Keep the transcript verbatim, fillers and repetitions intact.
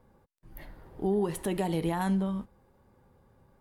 Uh, estoy galereando.